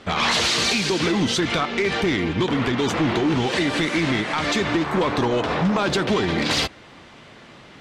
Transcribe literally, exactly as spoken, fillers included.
Y W Z E T noventa y dos punto uno F M H D cuatro Mayagüez.